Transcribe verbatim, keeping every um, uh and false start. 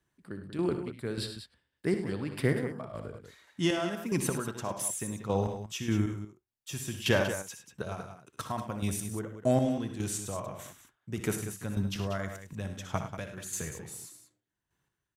do it because they really care about it. Yeah, and I think it's over the top cynical to to suggest that companies would only do stuff because it's going to drive them to have better sales.